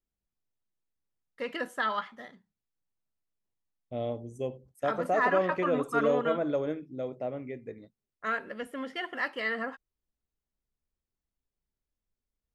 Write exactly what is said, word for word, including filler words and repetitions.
كده كده الساعة واحدة يعني. اه بالظبط، اه ساعات بس ساعات هروح بعمل اكل كده، بس لو فاهم، مكرونة. لو نمت، لو تعبان جدا يعني. اه بس المشكلة في الأكل يعني، هروح